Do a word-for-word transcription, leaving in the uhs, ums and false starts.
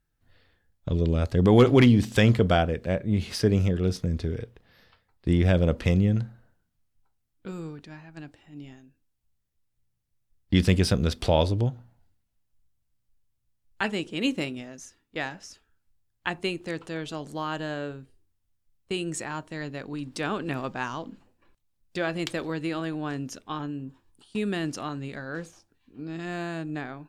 a little out there. But what what do you think about it? You sitting here listening to it, do you have an opinion? Ooh, do I have an opinion? Do you think it's something that's plausible? I think anything is, yes. I think that there's a lot of things out there that we don't know about. Do I think that we're the only ones on humans on the earth? Uh, no.